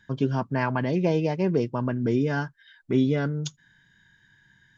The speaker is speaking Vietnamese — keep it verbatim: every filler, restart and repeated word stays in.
Còn trường hợp nào mà để gây ra cái việc mà mình bị uh, bị um,